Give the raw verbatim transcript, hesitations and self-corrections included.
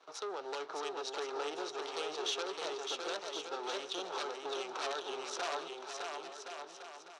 So when local industry leaders are keen to showcase the best of the region, hopefully encouraging some